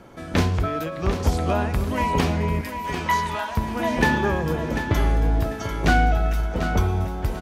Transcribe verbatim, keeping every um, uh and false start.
It looks like rain, it looks like rain, Lord.